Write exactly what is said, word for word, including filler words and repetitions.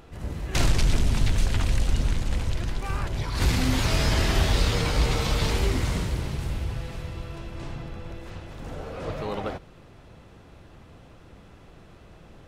Looked a little bit.